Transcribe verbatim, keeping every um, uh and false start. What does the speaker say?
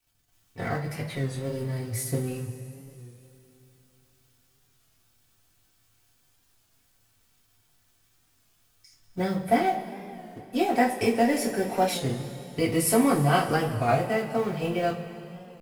The architecture is really nice to me. Now that, yeah, that's it. That is a good question. Did, did someone not like buy that though and hang it up